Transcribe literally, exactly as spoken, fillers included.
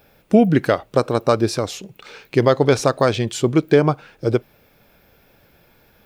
pública para tratar desse assunto. Quem vai conversar com a gente sobre o tema é o